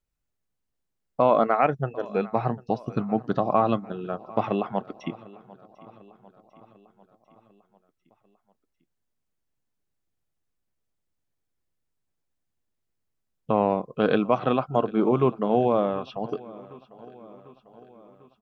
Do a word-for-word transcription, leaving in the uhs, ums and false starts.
اه انا عارف ان ال- البحر المتوسط الموج بتاعه اعلى من ال- من البحر الاحمر بكتير. اه البحر الاحمر بيقولوا ان هو شواطئ